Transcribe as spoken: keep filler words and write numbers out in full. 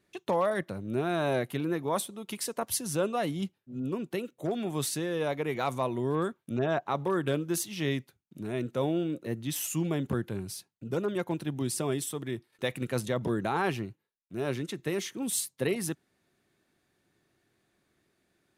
de torta, né? Aquele negócio do que, que você tá precisando aí. Não tem como você agregar valor, né, abordando desse jeito, né? Então, é de suma importância. Dando a minha contribuição aí sobre técnicas de abordagem, né, a gente tem acho que uns três